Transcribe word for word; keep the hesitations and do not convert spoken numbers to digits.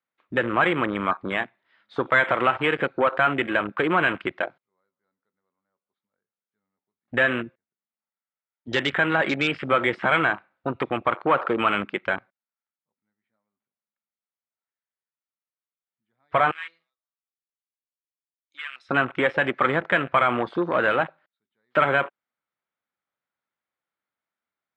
Dan mari menyimaknya, supaya terlahir kekuatan di dalam keimanan kita. Dan jadikanlah ini sebagai sarana untuk memperkuat keimanan kita. Perangai yang senantiasa diperlihatkan para musuh adalah terhadap